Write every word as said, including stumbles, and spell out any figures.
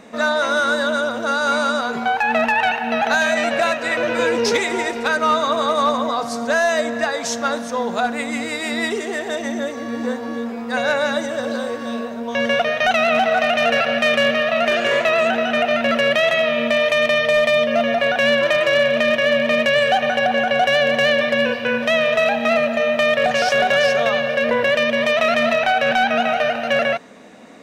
ای قدیم ملکی فراست ای değişmez زوهری